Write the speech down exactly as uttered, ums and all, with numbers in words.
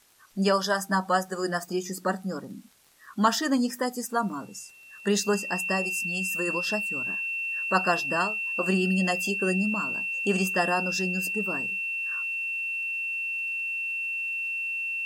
Я ужасно опаздываю на встречу с партнерами. Машина не кстати сломалась. Пришлось оставить с ней своего шофера. Пока ждал, времени натикало немало, и в ресторан уже не успеваю.